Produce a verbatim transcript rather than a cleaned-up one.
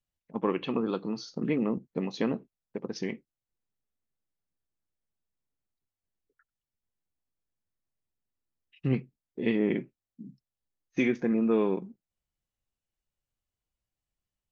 Aprovechamos y la conoces también, ¿no? ¿Te emociona? ¿Te parece bien? Mm. Eh, ¿Sigues teniendo